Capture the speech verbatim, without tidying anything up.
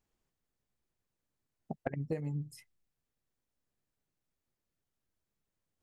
aparentemente.